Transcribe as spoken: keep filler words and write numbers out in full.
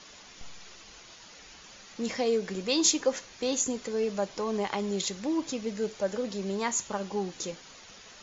Михаил Гребенщиков, песни твои батоны, они же булки ведут, подруги меня с прогулки.